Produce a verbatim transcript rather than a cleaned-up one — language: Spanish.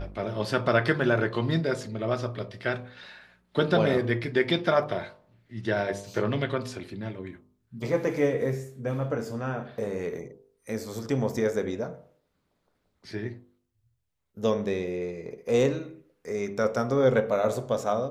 Para, o sea, ¿para qué me la recomiendas si me la vas a platicar? Cuéntame Bueno, de qué, de qué trata. Y ya, este, pero no me cuentes el final, obvio. fíjate que es de una persona eh, en sus últimos días de vida, Sí, donde él, eh, tratando de reparar su pasado,